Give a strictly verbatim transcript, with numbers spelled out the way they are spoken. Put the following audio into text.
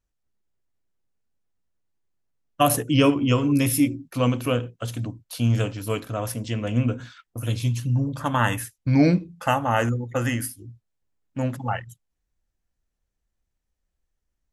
Nossa, e eu, e eu nesse quilômetro, acho que do quinze ao dezoito, que eu tava sentindo ainda, eu falei, gente, nunca mais, nunca mais eu vou fazer isso. Nunca mais.